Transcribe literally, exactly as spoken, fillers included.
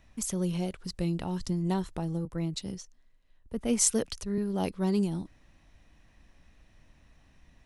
My silly head was banged often enough by low branches, but they slipped through like running elk.